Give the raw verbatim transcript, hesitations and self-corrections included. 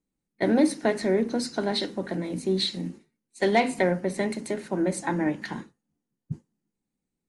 The Miss Puerto Rico Scholarship Organization selects the representative for Miss America.